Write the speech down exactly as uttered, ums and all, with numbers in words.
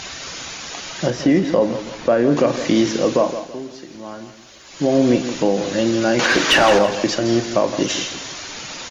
A series of biographies about Ho Sik Wan, Wong Meng Voon and Lai Keqiao was recently published.